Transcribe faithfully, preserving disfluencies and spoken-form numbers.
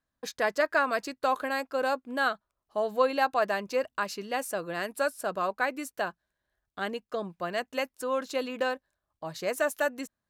कश्टाच्या कामाची तोखणाय करप ना हो वयल्या पदांचेर आशिल्ल्या सगळ्यांचोच सभाव काय दिसता आनी कंपन्यांतले चडशे लीडर अशेच आसतात दिसता.